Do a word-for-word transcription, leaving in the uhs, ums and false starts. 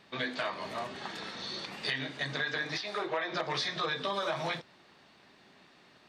¿Dónde estamos, no? El, entre el treinta y cinco y el cuarenta por ciento de todas las muestras